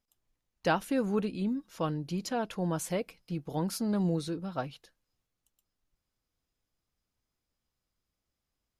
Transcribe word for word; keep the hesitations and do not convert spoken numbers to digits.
Dafür wurde ihm von Dieter Thomas Heck die Bronzene Muse überreicht.